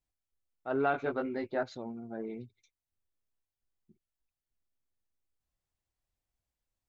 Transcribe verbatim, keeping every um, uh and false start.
अल्लाह के बंदे क्या सॉन्ग है भाई।